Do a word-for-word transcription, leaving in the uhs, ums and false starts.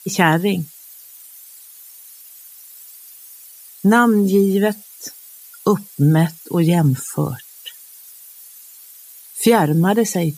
kärring. Namngivet, uppmätt och jämfört. Fjärmade sig